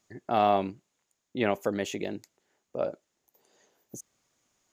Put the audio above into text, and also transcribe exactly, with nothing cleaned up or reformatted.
um, you know, for Michigan. But